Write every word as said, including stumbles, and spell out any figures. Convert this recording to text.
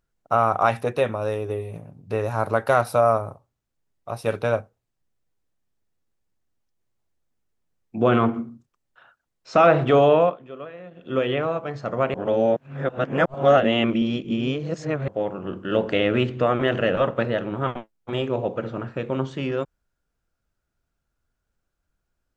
a, a este tema de, de, de dejar la casa a cierta edad? Bueno, sabes, yo, yo lo he, lo he llegado a pensar varias veces y ese por lo que he visto a mi alrededor, pues de algunos amigos o personas que he conocido.